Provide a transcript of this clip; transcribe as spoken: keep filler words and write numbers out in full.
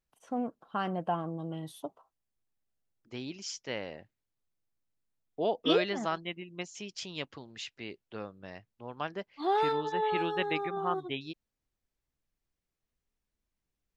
Tın hanedanına mensup. Değil işte. O Değil öyle mi? zannedilmesi için yapılmış bir dövme. Normalde Firuze Ha, Firuze Begüm Han değil.